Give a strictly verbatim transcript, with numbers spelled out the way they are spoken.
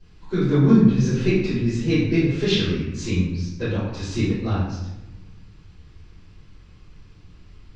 The wound has affected his head beneficially, it seems, the doctor said at last.